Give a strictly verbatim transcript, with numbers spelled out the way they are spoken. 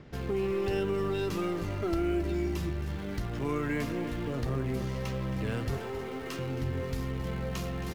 Never ever heard you pour any honey down.